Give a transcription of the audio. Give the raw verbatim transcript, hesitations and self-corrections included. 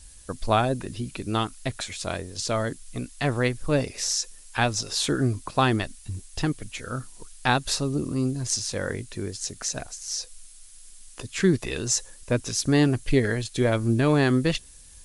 replied that he could not exercise his art in every place, as a certain climate and temperature were absolutely necessary to his success. The truth is that this man appears to have no ambition